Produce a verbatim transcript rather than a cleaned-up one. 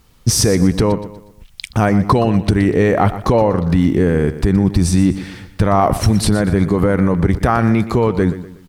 in seguito a incontri e accordi eh, tenutisi tra funzionari del governo britannico, del